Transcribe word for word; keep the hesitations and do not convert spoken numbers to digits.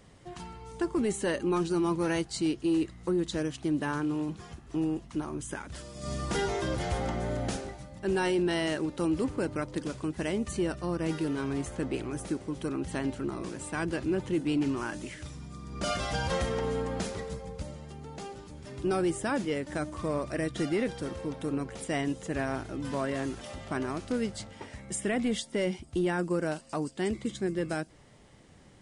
Tako bi se možda moglo reći i o jučerašnjem danu u Novom Sadu. Naime, u tom duhu je protekla konferencija o regionalnoj stabilnosti u Kulturnom centru Novog Sada na tribini mladih. Novi Sad je, kako reče direktor Kulturnog centra Bojan Panaotović, središte i jagora autentične debate